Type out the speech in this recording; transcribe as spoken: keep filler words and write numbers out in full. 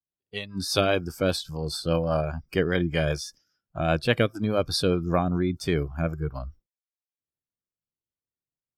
inside the festival. So uh, get ready, guys. Uh, check out the new episode of Ron Reed too. Have a good one.